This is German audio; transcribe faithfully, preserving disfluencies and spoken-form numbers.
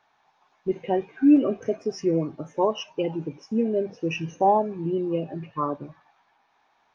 Mit Kalkül und Präzision erforscht er die Beziehungen zwischen Form, Linie und Farbe.